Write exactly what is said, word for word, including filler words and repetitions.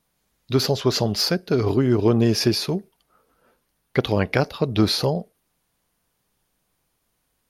deux cent soixante-sept rue René Sesseau, quatre-vingt-quatre, deux cents,